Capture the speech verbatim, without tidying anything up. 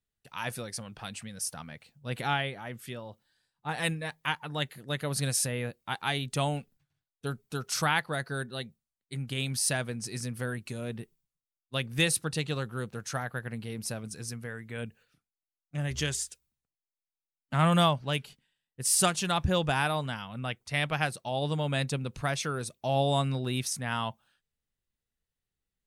I feel like someone punched me in the stomach. Like I, I feel, I, and I, like, like I was gonna say, I, I don't. Their their track record, like in game sevens, isn't very good. Like this particular group, their track record in game sevens isn't very good. And I just, I don't know. Like it's such an uphill battle now, and like Tampa has all the momentum. The pressure is all on the Leafs now.